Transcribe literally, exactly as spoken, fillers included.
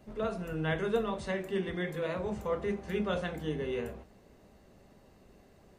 Plus nitrogen oxide की limit जो है वो तैंतालीस परसेंट की गई है।